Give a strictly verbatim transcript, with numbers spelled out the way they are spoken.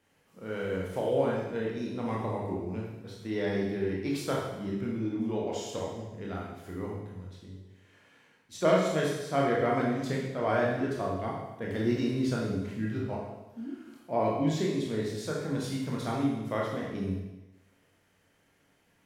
øh, foran øh, en, når man kommer gående. Altså det er et øh, ekstra hjælpemiddel ud over stokken, eller en førerhund, kan man sige. Størrelsesmæssigt så har vi at gøre med en lille ting, der vejer niogtredive gram. Den kan ligge inde i sådan en knyttet hånd. Mm. Og udseendelsmæssigt, så kan man sige, kan man sammenligne den først med en